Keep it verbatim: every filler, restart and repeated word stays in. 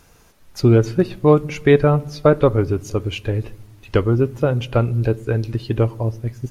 Zusätzlich wurden später zwei Doppelsitzer bestellt, die Doppelsitzer entstanden letztendlich jedoch aus existierenden